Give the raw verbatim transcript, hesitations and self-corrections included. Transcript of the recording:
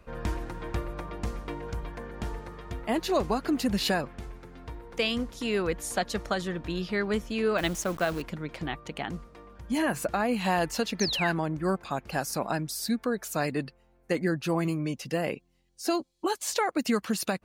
Angela, welcome to the show. Thank you. It's such a pleasure to be here with you, and I'm so glad we could reconnect again. Yes, I had such a good time on your podcast, so I'm super excited that you're joining me today. So let's start with your perspective